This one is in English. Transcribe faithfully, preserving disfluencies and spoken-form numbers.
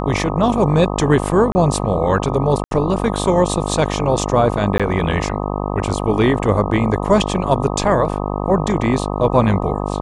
We should not omit to refer once more to the most prolific source of sectional strife and alienation, which is believed to have been the question of the tariff or duties upon imports.